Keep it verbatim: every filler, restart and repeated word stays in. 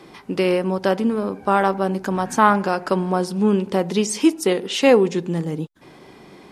د معتادینو په اړه باندې کومه څانګه کوم مضمون تدریس هیڅ شی وجود نه لري.